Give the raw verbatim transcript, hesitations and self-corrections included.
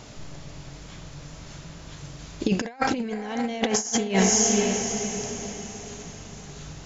Игра «Криминальная Россия».